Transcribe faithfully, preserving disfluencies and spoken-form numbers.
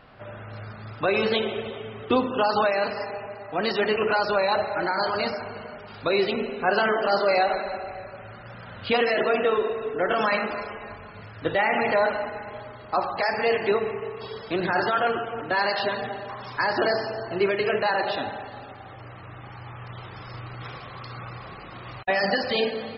by using two cross wires. One is vertical cross wire and another one is by using horizontal cross wire. Here we are going to determine the diameter of capillary tube in horizontal direction as well as in the vertical direction by adjusting